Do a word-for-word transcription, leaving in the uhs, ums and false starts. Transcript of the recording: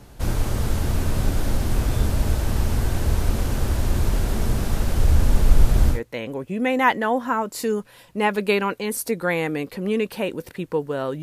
Thing, or you may not know how to navigate on Instagram and communicate with people well.